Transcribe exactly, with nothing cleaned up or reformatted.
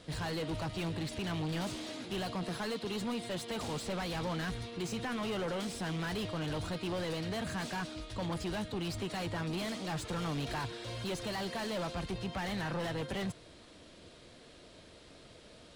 concejal de Educación Cristina Muñoz y la concejal de Turismo y Festejos Eva Yabona visitan hoy Olorón San Mari con el objetivo de vender Jaca como ciudad turística y también gastronómica. Y es que el alcalde va a participar en la rueda de prensa